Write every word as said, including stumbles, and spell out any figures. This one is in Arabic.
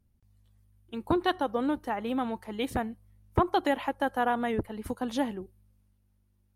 إن كنت تظن التعليم مكلفا، فانتظر حتى ترى ما يكلفك الجهل.